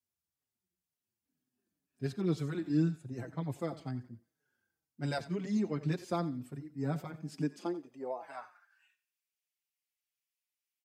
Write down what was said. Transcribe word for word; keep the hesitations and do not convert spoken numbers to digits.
Det skal du selvfølgelig vide, fordi han kommer før trængslen. Men lad os nu lige rykke lidt sammen, fordi vi er faktisk lidt trængt i de år her.